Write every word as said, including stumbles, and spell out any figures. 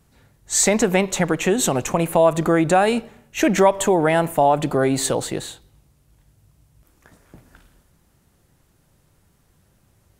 Centre vent temperatures on a twenty-five degree day should drop to around five degrees Celsius.